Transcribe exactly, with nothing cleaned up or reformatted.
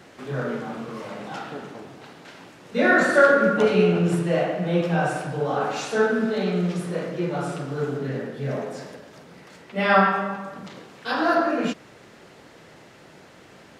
There are certain things that make us blush, certain things that give us a little bit of guilt. Now, I'm not going to